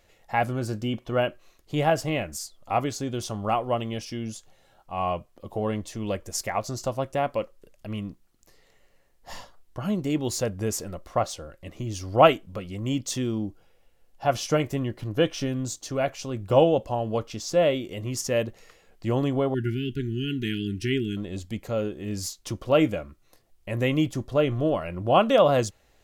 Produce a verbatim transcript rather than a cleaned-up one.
have him as a deep threat. He has hands. Obviously, there's some route running issues, uh, according to like the scouts and stuff like that. But I mean, Brian Daboll said this in the presser, and he's right. But you need to have strength in your convictions to actually go upon what you say. And he said the only way we're developing Wan'Dale and Jalen is because is to play them, and they need to play more. And Wan'Dale has